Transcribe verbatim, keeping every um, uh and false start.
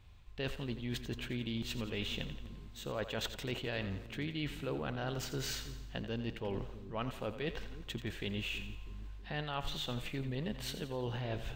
definitely use the three D simulation. So I just click here in three D flow analysis, and then it will run for a bit to be finished. And after some few minutes it will have